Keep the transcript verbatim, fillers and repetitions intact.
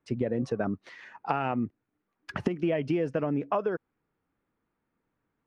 to get into them. Um, I think the idea is that on the other